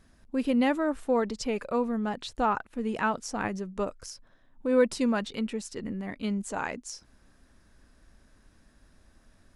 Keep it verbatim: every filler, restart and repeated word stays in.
We could never afford to take over much thought for the outsides of books. We were too much interested in their insides.